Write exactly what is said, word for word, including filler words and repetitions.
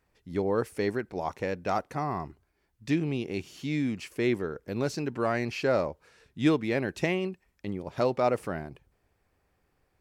your favorite blockhead dot com. Do me a huge favor and listen to Brian's show. You'll be entertained and you'll help out a friend.